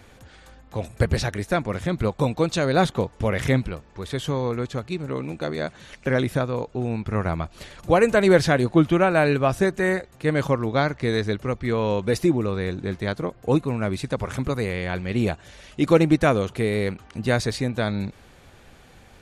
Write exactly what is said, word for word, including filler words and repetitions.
con Pepe Sacristán, por ejemplo, con Concha Velasco, por ejemplo. Pues eso lo he hecho aquí, pero nunca había realizado un programa. cuarenta aniversario cultural Albacete, qué mejor lugar que desde el propio vestíbulo del, del teatro, hoy con una visita, por ejemplo, de Almería, y con invitados que ya se sientan